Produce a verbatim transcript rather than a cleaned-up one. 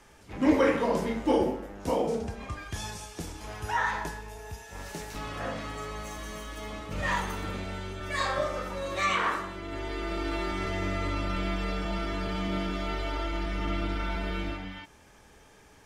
Nobody calls me fool, fool.